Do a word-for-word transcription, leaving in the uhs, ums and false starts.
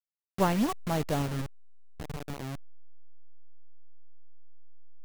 Why not, my darling?